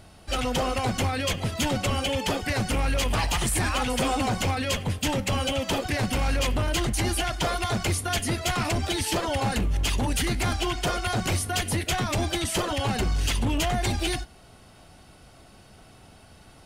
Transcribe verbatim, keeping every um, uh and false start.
No monopólio, no dono do petróleo. Vai no monopólio, no dono do petróleo. Mano, o Tiza tá na pista de carro, bicho no óleo. O de gato tá na pista de carro, bicho no óleo. O Lorique